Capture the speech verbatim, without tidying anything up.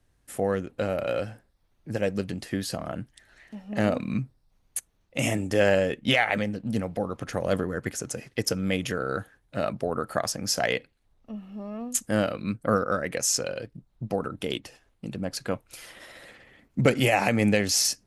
for uh that I lived in Tucson. Hmm. Um and uh yeah, I mean, you know, Border Patrol everywhere because it's a it's a major uh border crossing site. Hmm. Um or or I guess uh border gate into Mexico. But yeah, I mean there's